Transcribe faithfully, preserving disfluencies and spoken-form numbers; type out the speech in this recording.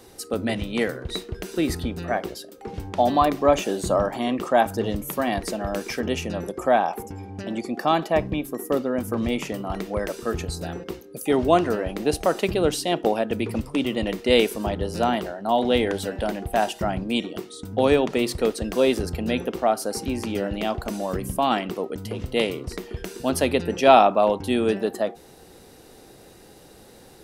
but many years. Please keep practicing. All my brushes are handcrafted in France and are a tradition of the craft, and you can contact me for further information on where to purchase them. If you're wondering, this particular sample had to be completed in a day for my designer, and all layers are done in fast-drying mediums. Oil, base coats, and glazes can make the process easier and the outcome more refined, but would take days. Once I get the job, I will do the tech